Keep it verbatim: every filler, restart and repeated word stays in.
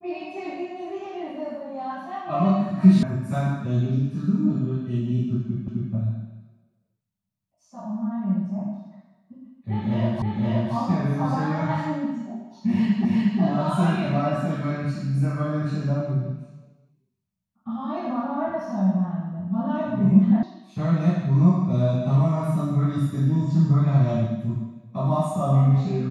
Biriktirdiğinizi yeriz yazın ya. Sen Ama k- manyak kış mısın? sen e, biriktirdin mi böyle elli kırk bir tane? İşte onlar gelecek. E, evet, e, evet işte Ama öyle bir şey param var. gelmeyecek. Maalesef, Hayır. maalesef böyle bir şey, bize böyle bir şey denmedi. Hayır, bana öyle söylendi. Bana öyle Bunu dediler. şöyle, bunu e, tamamen sen böyle istediğin için böyle hayal ettin. Ama asla böyle bir şey Evet. yok.